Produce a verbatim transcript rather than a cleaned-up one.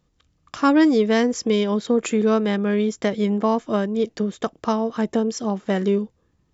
current events may also trigger memories that involve a need to stockpile items of value